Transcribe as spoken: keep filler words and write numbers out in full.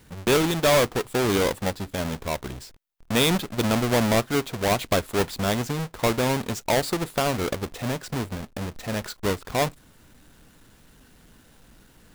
billion dollars portfolio of multifamily properties. Named the number one marketer to watch by Forbes magazine, Cardone is also the founder of the ten X movement and the ten X Growth Conference.